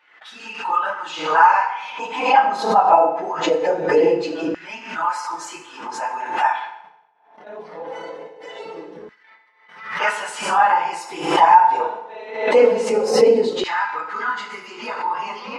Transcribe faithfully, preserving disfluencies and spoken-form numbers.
Que colamos de lá e criamos uma balbúrdia tão grande que nem nós conseguimos aguentar. Essa senhora respeitável teve seus veios de água por onde deveria correr livre.